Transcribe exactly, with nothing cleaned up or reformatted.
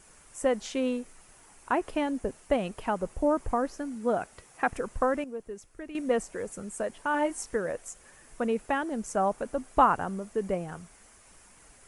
Said she, "I can but think how the poor parson looked, after parting with his pretty mistress in such high spirits, when he found himself at the bottom of the dam."